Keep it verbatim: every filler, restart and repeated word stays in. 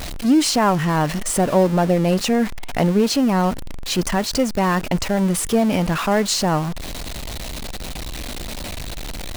"You shall have," said Old Mother Nature, and reaching out, she touched his back and turned the skin into hard shell.